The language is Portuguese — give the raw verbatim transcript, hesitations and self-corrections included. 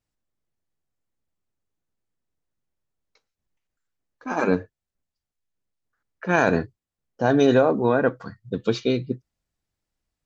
Cara, cara, tá melhor agora, pô. Depois que, que